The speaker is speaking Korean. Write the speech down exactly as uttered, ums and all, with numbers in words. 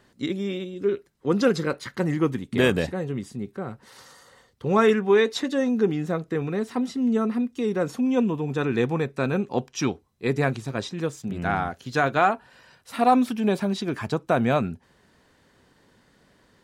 얘기를 원전을 제가 잠깐 읽어드릴게요. 네네. 시간이 좀 있으니까. 동아일보의 최저임금 인상 때문에 삼십 년 함께 일한 숙련 노동자를 내보냈다는 업주에 대한 기사가 실렸습니다. 음. 기자가 사람 수준의 상식을 가졌다면